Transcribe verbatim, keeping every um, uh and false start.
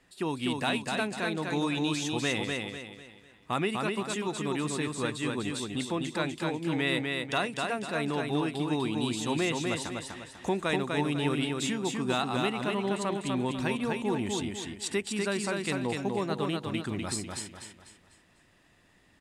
協議第一段階の合意に署名。アメリカと中国の両政府はじゅうごにち、日本時間今日未明、第一段階の貿易合意に署名しました。今回の合意により、中国がアメリカの農産品を大量購入し、知的財産権の保護などに取り組みます。